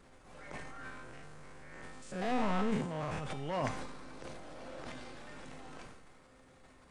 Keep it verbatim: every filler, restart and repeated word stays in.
السلام عليكم ورحمة الله.